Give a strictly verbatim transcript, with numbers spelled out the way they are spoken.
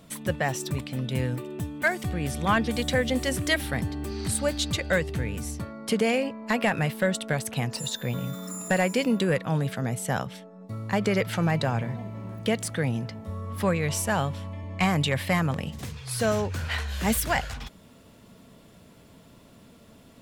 It's the best we can do. Earthbreeze laundry detergent is different. Switch to Earthbreeze. Today, I got my first breast cancer screening, but I didn't do it only for myself. I did it for my daughter. Get screened for yourself and your family. So I sweat.